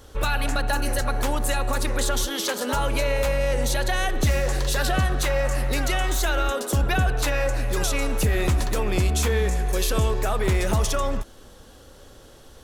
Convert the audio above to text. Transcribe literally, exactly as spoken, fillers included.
八零八大地在把裤子要跨起背上是上山老爷，下山街下山街，林间小道出标界，用心填用力去，挥手告别好兄。